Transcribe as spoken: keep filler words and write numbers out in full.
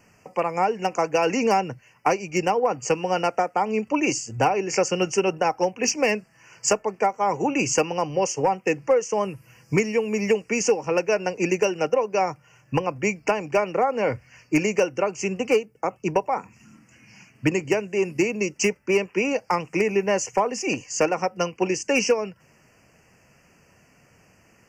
parangal ng kagalingan ay iginawad sa mga natatanging pulis dahil sa sunod-sunod na accomplishment sa pagkakahuli sa mga most wanted person, milyong-milyong piso halaga ng illegal na droga, mga big-time gun runner, illegal drug syndicate at iba pa. Binigyan din din ni Chief P N P ang cleanliness policy sa lahat ng police station